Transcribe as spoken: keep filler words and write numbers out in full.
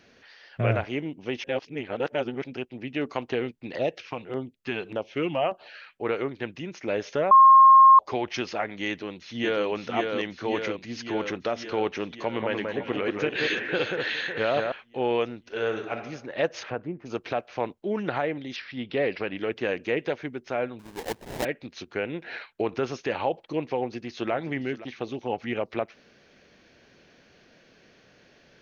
Ja. Weil nach jedem, ich nicht, also in jedem dritten Video kommt ja irgendein Ad von irgendeiner Firma oder irgendeinem Dienstleister, Coaches angeht und hier und, und hier, Abnehmen-Coach und dies hier, Coach und das hier, Coach und hier, komm in meine, meine Gruppe, Leute. ja. ja. Und äh, an diesen Ads verdient diese Plattform unheimlich viel Geld, weil die Leute ja Geld dafür bezahlen, um diese Ads halten zu können. Und das ist der Hauptgrund, warum sie dich so lange wie möglich versuchen, auf ihrer Plattform